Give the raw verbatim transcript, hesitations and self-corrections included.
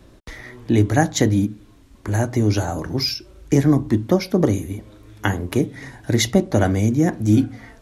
Le braccia di "Plateosaurus" erano piuttosto brevi, anche rispetto alla media di